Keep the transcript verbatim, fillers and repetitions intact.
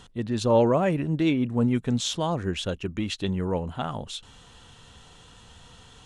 It is all right indeed when you can slaughter such a beast in your own house.